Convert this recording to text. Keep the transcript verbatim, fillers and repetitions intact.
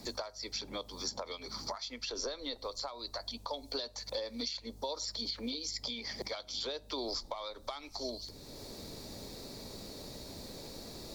licytację przedmiotów wystawionych właśnie przeze mnie. To cały taki komplet e, myśli borskich, miejskich, gadżetów, powerbanków.